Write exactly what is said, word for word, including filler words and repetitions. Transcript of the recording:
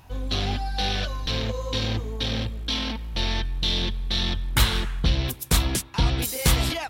I'll be there. Yep.